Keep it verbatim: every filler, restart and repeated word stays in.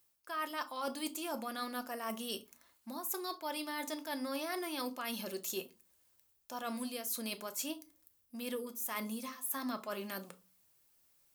कारलाई अद्वितीय बनाउनका लागि मसँग परिमार्जनका नयाँ नयाँ उपायहरू थिए, तर मूल्य सुनेपछि मेरो उत्साह निराशामा परिणत भयो।